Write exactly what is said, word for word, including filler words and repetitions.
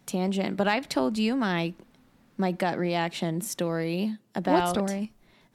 tangent, but I've told you my my gut reaction story about... What story?